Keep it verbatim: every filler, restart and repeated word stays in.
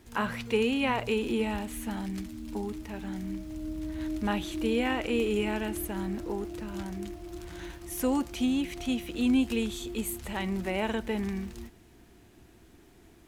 Achteia e easan otaran, Machdea e erasan otaran. So tief, tief inniglich ist dein Werden,